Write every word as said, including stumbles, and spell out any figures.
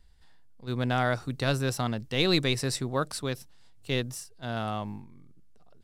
Luminara, who does this on a daily basis, who works with kids um,